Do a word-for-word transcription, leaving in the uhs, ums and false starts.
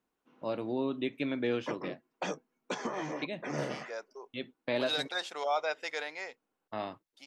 और वो देख के मैं बेहोश हो गया। ठीक है, तो ये पहला मुझे लगता है शुरुआत ऐसे करेंगे हाँ कि